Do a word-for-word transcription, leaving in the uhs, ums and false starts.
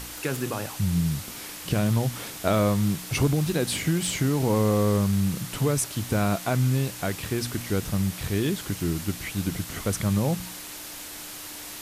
casse des barrières. Mmh. Carrément. Euh, je rebondis là-dessus sur euh, toi, ce qui t'a amené à créer ce que tu es en train de créer, ce que tu, depuis, depuis presque un an.